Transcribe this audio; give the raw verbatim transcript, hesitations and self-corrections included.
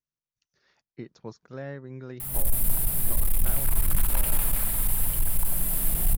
It was glaringly hot, not a cloud in the sky.